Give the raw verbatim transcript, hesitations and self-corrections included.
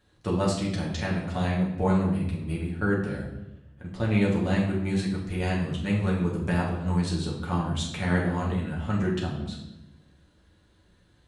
The lusty titanic clang of boiler-making may be heard there, and plenty of the languid music of pianos mingling with the babbled noises of commerce carried on in a hundred tongues.